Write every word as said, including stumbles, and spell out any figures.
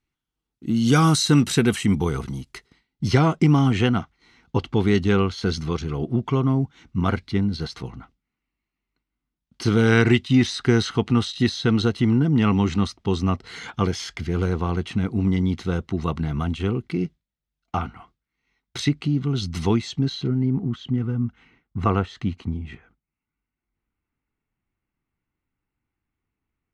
Já jsem především bojovník. Já i má žena, odpověděl se zdvořilou úklonou Martin ze Stvolna. Tvé rytířské schopnosti jsem zatím neměl možnost poznat, ale skvělé válečné umění tvé půvabné manželky? Ano, přikývl s dvojsmyslným úsměvem valašský kníže.